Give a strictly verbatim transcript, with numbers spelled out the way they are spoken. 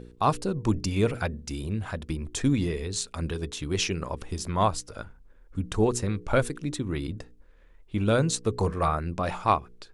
After Budīr ad-Din had been two years under the tuition of his master, who taught him perfectly to read, he learns the Quran by heart.